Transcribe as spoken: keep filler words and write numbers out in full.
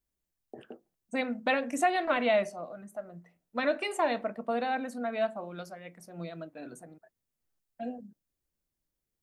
Sí, pero quizá yo no haría eso, honestamente. Bueno, quién sabe, porque podría darles una vida fabulosa, ya que soy muy amante de los animales.